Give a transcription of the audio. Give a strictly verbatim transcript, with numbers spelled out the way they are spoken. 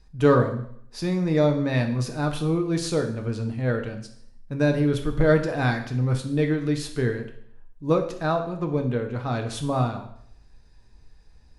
Durham, seeing the young man, was absolutely certain of his inheritance, and that he was prepared to act in a most niggardly spirit, looked out of the window to hide a smile.